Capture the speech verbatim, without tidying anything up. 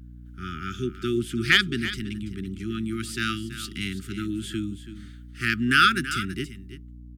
Uh, I hope those who have been attending, you've been enjoying yourselves, and for those who have not attended,